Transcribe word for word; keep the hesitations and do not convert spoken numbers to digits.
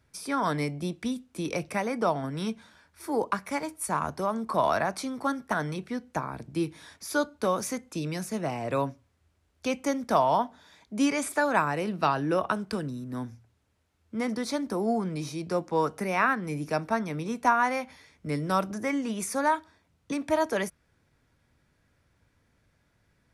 di Pitti e Caledoni fu accarezzato ancora cinquant'anni più tardi sotto Settimio Severo, che tentò di restaurare il Vallo Antonino. Nel duecentoundici, dopo tre anni di campagna militare nel nord dell'isola, l'imperatore